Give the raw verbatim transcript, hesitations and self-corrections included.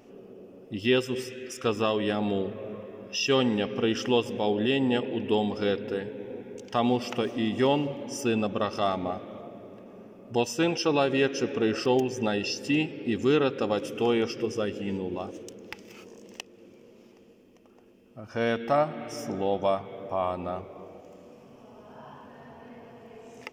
Езус сказаў яму: «Сёння прыйшло збаўленне ў дом гэты, таму што і ён сын Абрагама. Бо сын чалавечы прыйшоў знайсці і выратаваць тое, што загінула». Гэта слова Пана.